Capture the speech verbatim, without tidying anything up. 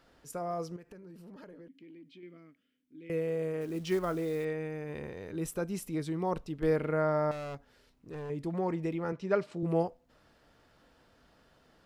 stava smettendo di fumare perché leggeva le, leggeva le, le statistiche sui morti per uh, eh, i tumori derivanti dal fumo.